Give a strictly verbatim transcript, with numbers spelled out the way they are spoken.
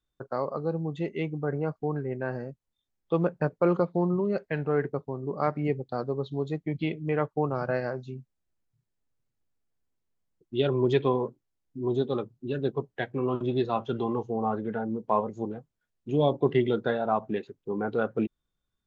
बताओ, अगर मुझे एक बढ़िया फोन लेना है तो मैं एप्पल का फोन लूं या एंड्रॉइड का फोन लूं? आप ये बता दो बस मुझे, क्योंकि मेरा फोन आ रहा है आज ही। यार मुझे तो मुझे तो लग यार देखो, टेक्नोलॉजी के हिसाब से दोनों फोन आज के टाइम में पावरफुल है। जो आपको ठीक लगता है यार आप ले सकते हो। मैं तो एप्पल